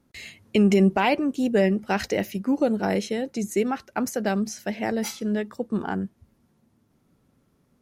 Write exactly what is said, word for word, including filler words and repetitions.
In den beiden Giebeln brachte er figurenreiche, die Seemacht Amsterdams verherrlichende Gruppen an.